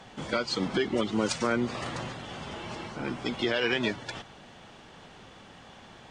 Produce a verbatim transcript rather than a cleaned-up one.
Got some big ones, my friend. I didn't think you had it in you.